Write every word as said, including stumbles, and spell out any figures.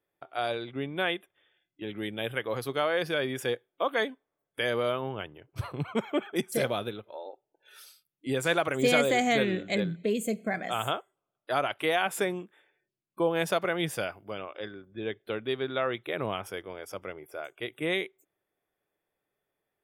al Green Knight y el Green Knight recoge su cabeza y dice, ok, te veo en un año. y sí. se va del hall. Y esa es la premisa. Sí, ese del, es el, del, el del... basic premise. Ajá. Ahora, ¿qué hacen con esa premisa? Bueno, el director David Lowery, ¿qué no hace con esa premisa? ¿Qué, qué,